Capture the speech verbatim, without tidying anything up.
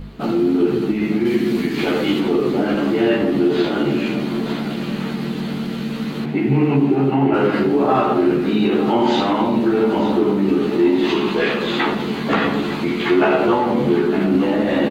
Le début du chapitre vingtième de Saint-Jean. Et nous nous donnons la joie de lire ensemble en communauté ce texte, éclatant de lumière.